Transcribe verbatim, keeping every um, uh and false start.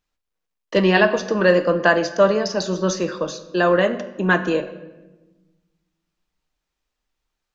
Tenía la costumbre de contar historias a sus dos hijos, Laurent y Mathieu.